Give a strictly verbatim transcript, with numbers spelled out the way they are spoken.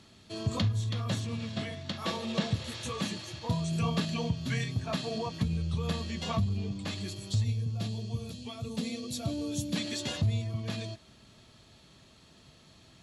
Coach, y'all shooting big. I don't know what they told you. All stars doing big. Couple up in the club, he popping them kickers. See a lava wood bottle, he on top of the speakers. Me, I'm in the